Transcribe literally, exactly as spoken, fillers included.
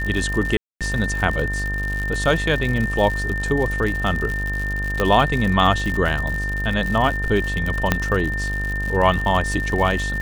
It is gregarious in its habits, associating in flocks of two or three hundred, delighting in marshy grounds, and at night perching upon trees or on high situations.